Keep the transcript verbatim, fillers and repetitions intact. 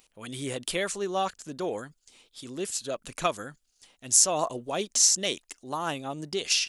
When he had carefully locked the door, he lifted up the cover and saw a white snake lying on the dish.